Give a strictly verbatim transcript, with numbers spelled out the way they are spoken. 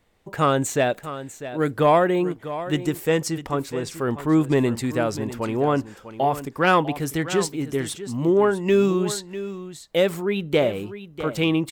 concept, concept regarding, regarding the defensive the punch defensive list for improvement in two thousand twenty-one off the ground, because there just there's more news every day pertaining to